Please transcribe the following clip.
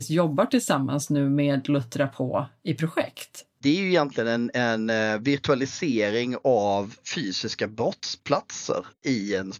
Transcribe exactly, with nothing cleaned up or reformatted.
jobbar tillsammans nu med Luttra på i projekt? Det är ju egentligen en, en virtualisering av fysiska brottsplatser i en